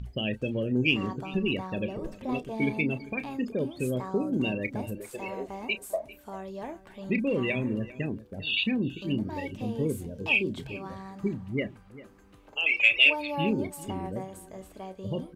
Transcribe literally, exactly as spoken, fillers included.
sajten var det nog ingen som tvekade på. Men att det skulle finnas faktiska observationer är kanske det kan. Vi börjar med ett ganska känt inlägg som började tjugohundratio. When your new service is ready,